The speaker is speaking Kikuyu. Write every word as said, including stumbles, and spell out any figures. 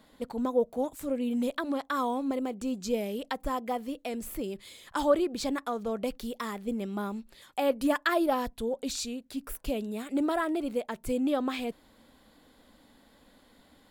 Nĩ kuma gũkũ bũrũri-inĩ amwe ao marĩ ma D J, atangathi, M C, ahũri mbica na athondeki a thinema. Endia a iratũ ici Kicks Kenya nĩ maranĩrĩire atĩ nĩo mahetwo